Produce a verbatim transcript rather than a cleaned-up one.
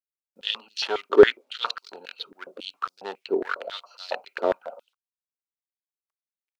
Men who showed great trustworthiness would be permitted to work outside the compound.